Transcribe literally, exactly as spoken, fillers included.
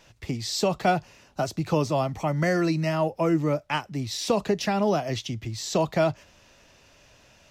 P Soccer. That's because I'm primarily now over at the soccer channel at S G P Soccer.